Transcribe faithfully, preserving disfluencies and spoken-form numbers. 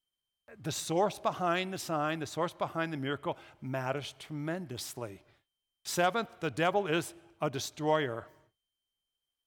The source behind the sign, the source behind the miracle matters tremendously. Seventh, the devil is a destroyer.